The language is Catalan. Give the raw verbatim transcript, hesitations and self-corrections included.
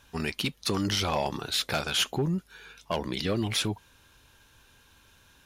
Un equip d'onze homes cadascun, el millor en el seu